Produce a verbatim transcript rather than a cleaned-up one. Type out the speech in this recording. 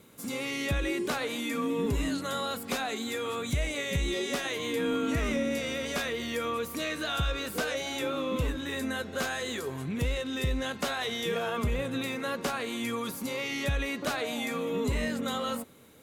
С ней я летаю, нежно ласкаю, е-е-е-е-е-е, е-е-е-е-е, с ней зависаю, медленно таю, медленно таю, я медленно таю, с ней я летаю, нежно ласкаю.